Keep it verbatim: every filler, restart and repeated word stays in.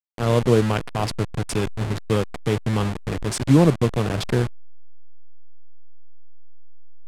I love the way Mike Cosper puts it in his book, Faith Among the Faithless. If you want a book on Esther,